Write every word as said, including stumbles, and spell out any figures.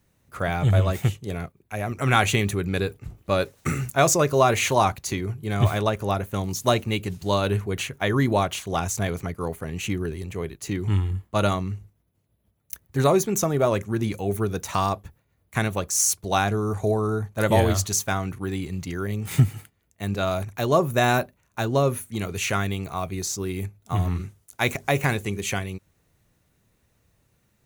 crap. Mm-hmm. I like, you know, I, I'm, I'm not ashamed to admit it, but I also like a lot of schlock too. You know, I like a lot of films like Naked Blood, which I rewatched last night with my girlfriend, and she really enjoyed it too. Mm-hmm. But um, there's always been something about like really over the top kind of like splatter horror that I've yeah. always just found really endearing. And uh, I love that. I love, you know, The Shining, obviously. Um, mm-hmm. I, I kind of think The Shining